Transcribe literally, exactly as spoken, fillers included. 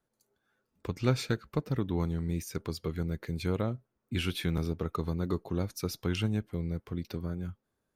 "Podlasiak potarł dłonią miejsce pozbawione kędziora i rzucił na zabrakowanego kulawca spojrzenie pełne politowania."